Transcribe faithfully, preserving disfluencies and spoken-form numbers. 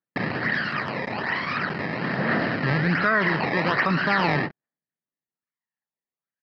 Moving thirty, still got some sound.